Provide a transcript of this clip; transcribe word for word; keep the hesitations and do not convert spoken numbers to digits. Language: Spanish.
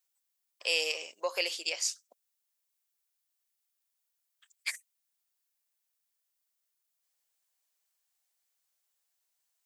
Eh, ¿Vos qué elegirías?